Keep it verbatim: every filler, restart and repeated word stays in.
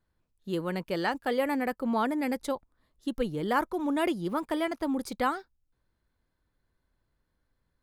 இவனுக்கெல்லாம் கல்யாணம் நடக்குமான்னு நெனச்சோம், இப்ப எல்லாருக்கும் முன்னாடி இவன் கல்யாணத்த முடிச்சிட்டான்.